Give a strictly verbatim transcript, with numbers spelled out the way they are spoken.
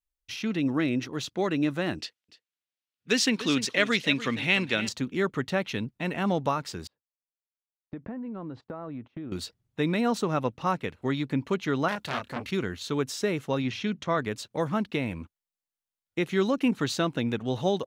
shooting range, or sporting event. This includes, this includes everything, everything from handguns from hand to ear protection and ammo boxes. Depending on the style you choose, they may also have a pocket where you can put your laptop computer so it's safe while you shoot targets or hunt game. If you're looking for something that will hold